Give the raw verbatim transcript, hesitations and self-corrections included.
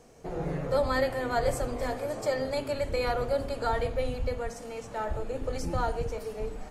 तो हमारे घर वाले समझा के तो चलने के लिए तैयार हो गए, उनकी गाड़ी पे ईंटें बरसने स्टार्ट हो गई, पुलिस तो आगे चली गई।